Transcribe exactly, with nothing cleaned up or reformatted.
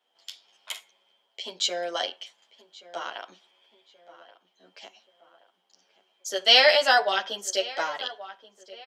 pincher like bottom. Okay. So there is our walking stick body.